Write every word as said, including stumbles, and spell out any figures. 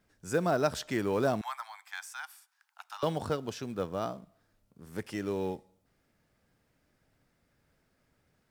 זה מהלך שכאילו עולה המון המון כסף, אתה לא מוכר בו שום דבר, וכאילו...